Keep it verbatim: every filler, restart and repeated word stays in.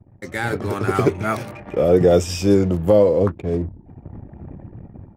I gotta go on the album out. I got some shit in the vault. Okay.